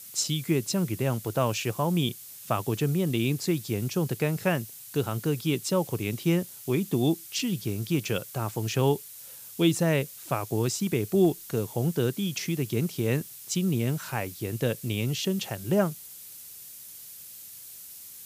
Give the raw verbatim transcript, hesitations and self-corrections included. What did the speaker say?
七月降雨量不到十毫米。法国正面临最严重的干旱，各行各业叫苦连天，唯独制盐业者大丰收。位在法国西北部葛洪德地区的盐田，今年海盐的年生产量